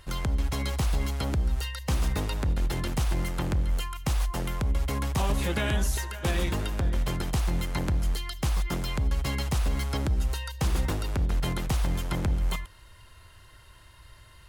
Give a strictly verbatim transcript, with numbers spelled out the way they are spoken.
Off your dance, babe.